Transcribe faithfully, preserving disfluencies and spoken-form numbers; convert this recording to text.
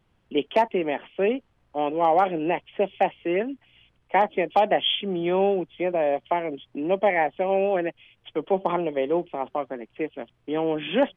les quatre M R C, on doit avoir un accès facile. Quand tu viens de faire de la chimio ou tu viens de faire une, une opération, tu peux pas prendre le vélo pour le transport collectif. Là. Ils ont juste